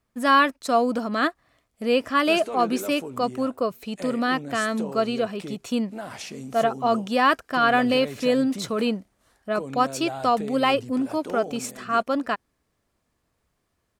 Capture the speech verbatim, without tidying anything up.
हजार चौधमा रेखाले अभिषेक कपुरको फितुरमा काम गरिरहेकी थिइन् तर अज्ञात कारणले फिल्म छोडिन् र पछि तब्बूलाई उनको प्रतिस्थापनका